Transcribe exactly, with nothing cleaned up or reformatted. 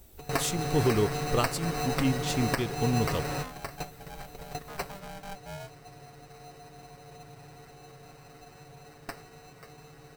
শিল্প হল প্রাচীন কুটির শিল্পের অন্যতম।